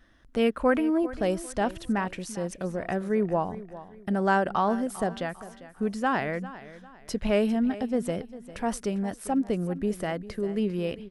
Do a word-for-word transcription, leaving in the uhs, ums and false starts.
They accordingly placed stuffed mattresses over every wall, and allowed all his subjects, who desired, to pay him a visit, trusting that something would be said to alleviate